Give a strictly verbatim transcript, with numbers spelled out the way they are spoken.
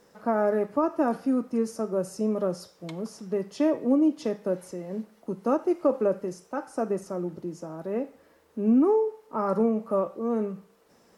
care poate ar fi util să găsim răspuns de ce unii cetățeni, cu toate că plătesc taxa de salubrizare, nu aruncă în